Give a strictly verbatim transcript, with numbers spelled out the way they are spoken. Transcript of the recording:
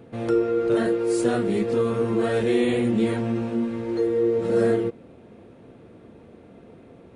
तत्सवितुर्वरेण्यम्